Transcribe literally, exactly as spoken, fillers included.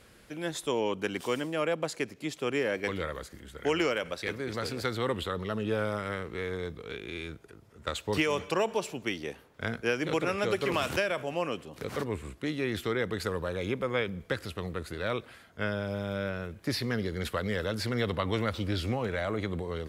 Είναι στο τελικό, είναι μια ωραία μπασκετική ιστορία. Πολύ ωραία μπασκετική ιστορία. Πολύ ωραία μπασκετική ιστορία. Βασίλισσα της Ευρώπης τώρα, μιλάμε για ε, ε, τα σπορ. Και ο τρόπος που πήγε. Ε? Δηλαδή, και μπορεί να είναι ένα ντοκιμαντέρ από μόνο του. Και ο τρόπος που πήγε, η ιστορία που έχει στα ευρωπαϊκά γήπεδα, οι παίκτες που έχουν παίξει στη Ρεάλ. Ε, τι σημαίνει για την Ισπανία η Ρεάλ, τι σημαίνει για τον παγκόσμιο αθλητισμό η Ρεάλ, όχι για τον,